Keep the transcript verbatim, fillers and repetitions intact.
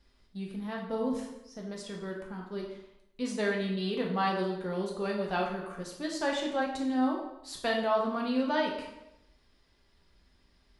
You can have both, said Mister Bird promptly. Is there any need of my little girl's going without her Christmas, I should like to know? Spend all the money you like.